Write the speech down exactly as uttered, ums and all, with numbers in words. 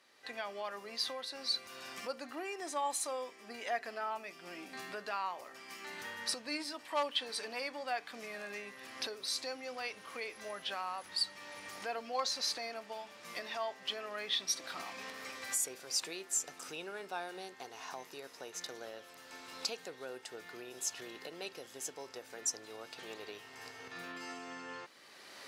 Our water resources, but the green is also the economic green, the dollar. So these approaches enable that community to stimulate and create more jobs that are more sustainable and help generations to come. Safer streets, a cleaner environment, and a healthier place to live. Take the road to a green street and make a visible difference in your community.